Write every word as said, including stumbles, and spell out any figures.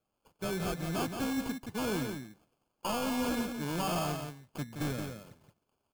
They had nothing to prove, always loved the good.